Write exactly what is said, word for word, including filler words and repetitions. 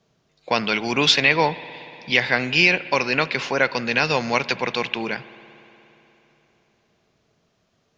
Cuando el gurú se negó, Jahangir ordenó que fuera condenado a muerte por tortura.